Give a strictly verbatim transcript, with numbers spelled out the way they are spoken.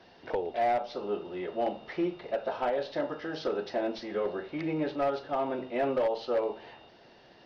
cold? Absolutely. It won't peak at the highest temperature, so the tendency to overheating is not as common, and also